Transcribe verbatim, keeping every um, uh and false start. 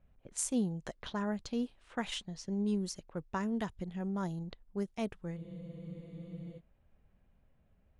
It seemed that clarity, freshness, and music were bound up in her mind with Edward.